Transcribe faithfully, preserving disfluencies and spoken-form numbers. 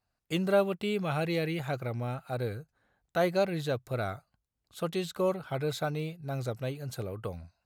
इंद्रावती माहारियारि हाग्रामा आरो टाइगार रिजर्वफोरा छत्तीसगढ़ हादोरसानि नांजाबनाय ओनसोलाव दं।